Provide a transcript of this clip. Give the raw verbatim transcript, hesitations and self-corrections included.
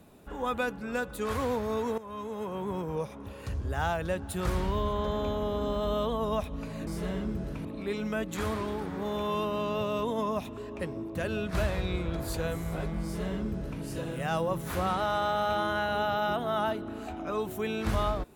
وبد لا تروح لا لا تروح للمجروح انت البلسم يا وفاي عوف الماء.